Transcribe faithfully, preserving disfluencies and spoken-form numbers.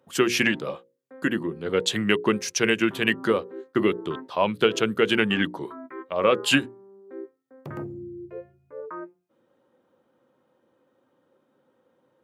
독서실이다. 그리고 내가 책 몇 권 추천해 줄 테니까 그것도 다음 달 전까지는 읽고. 알았지?